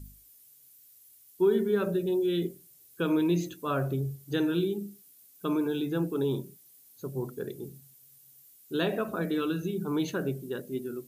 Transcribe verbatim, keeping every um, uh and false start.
कोई भी आप देखेंगे कम्युनिस्ट पार्टी जनरली कम्युनलिज्म को नहीं सपोर्ट करेगी। लैक ऑफ आइडियोलॉजी हमेशा देखी जाती है जो लोग